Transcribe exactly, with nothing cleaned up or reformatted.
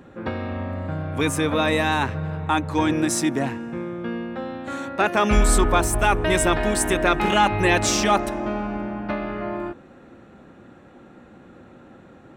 вызывая огонь на себя. Потому супостат не запустит обратный отсчет.